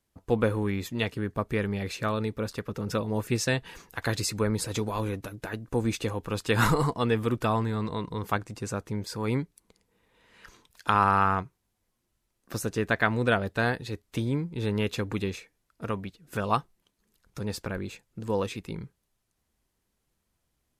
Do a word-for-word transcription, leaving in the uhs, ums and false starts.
pobehujú nejakými papiermi jak šialený proste po tom celom office a každý si bude mysleť, že wow, že da, da, povíšte ho proste, on je brutálny, on, on, on fakt ide za tým svojím. A v podstate je taká múdra veta, že tým, že niečo budeš robiť veľa, to nespravíš dôležitým.